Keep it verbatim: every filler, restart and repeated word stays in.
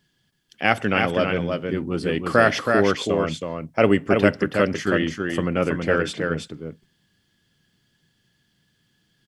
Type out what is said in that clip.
After nine eleven, it was a it was crash, a crash course, course on, on how do we protect, do we protect the, country the country from another, from another terrorist, terrorist event.